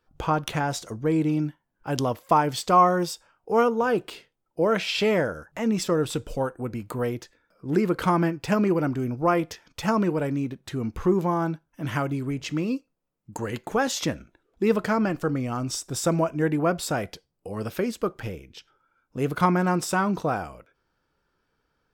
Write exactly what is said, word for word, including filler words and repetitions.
podcast a rating. I'd love five stars or a like or a share. Any sort of support would be great. Leave a comment. Tell me what I'm doing right. Tell me what I need to improve on. And how do you reach me? Great question. Leave a comment for me on the Somewhat Nerdy website or the Facebook page. Leave a comment on SoundCloud.